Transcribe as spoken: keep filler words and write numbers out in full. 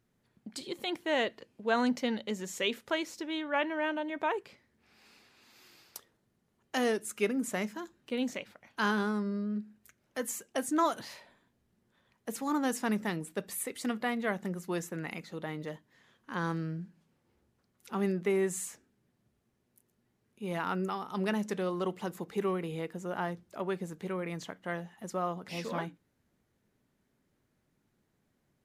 Do you think that Wellington is a safe place to be riding around on your bike? Uh, it's getting safer. Getting safer. Um, it's it's not... It's one of those funny things. The perception of danger, I think, is worse than the actual danger. Um, I mean, there's... Yeah, I'm not, I'm going to have to do a little plug for pedal ready here because I, I work as a pedal ready instructor as well occasionally. Sure.